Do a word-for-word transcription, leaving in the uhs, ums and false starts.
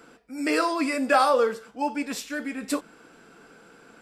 million dollars will be distributed to